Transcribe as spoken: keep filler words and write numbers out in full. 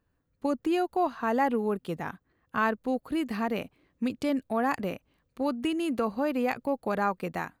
ᱯᱟᱹᱛᱭᱟᱹᱣ ᱠᱚ ᱦᱟᱞᱟ ᱨᱩᱣᱟᱹᱲ ᱠᱮᱫᱟ ᱟᱨ ᱯᱩᱠᱷᱨᱤ ᱫᱷᱟᱨᱮ ᱢᱤᱫᱴᱟᱝ ᱚᱲᱟᱜ ᱨᱮ ᱯᱚᱫᱫᱤᱱᱤ ᱫᱚᱦᱚᱭ ᱨᱮᱭᱟᱜ ᱠᱚ ᱠᱚᱨᱟᱣ ᱠᱮᱫᱟ ᱾